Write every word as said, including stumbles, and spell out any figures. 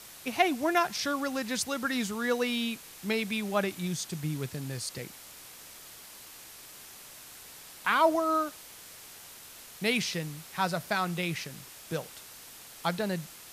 hey, we're not sure religious liberty is really maybe what it used to be within this state. Our nation has a foundation built. I've done a